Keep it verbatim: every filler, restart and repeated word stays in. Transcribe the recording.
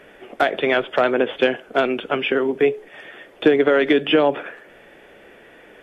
acting as Prime Minister, and I'm sure will be doing a very good job.